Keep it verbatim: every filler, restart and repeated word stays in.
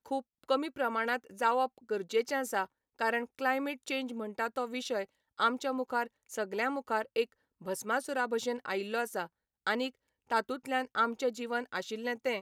खूब कमी प्रमाणांत जावप गरजेचें आसा कारण क्लायमेट चेंज म्हणटा तो विशय आमच्या मुखार सगल्यां मुखार एक भस्मासुरा भशेन आयिल्लो आसा आनीक तातूंतल्यान आमचें जिवन आशिल्लें तें